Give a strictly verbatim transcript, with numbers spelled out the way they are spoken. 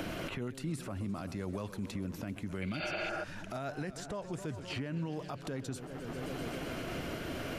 Securities. Fahim Adia, welcome to you and thank you very much. Uh, let's start with a general update as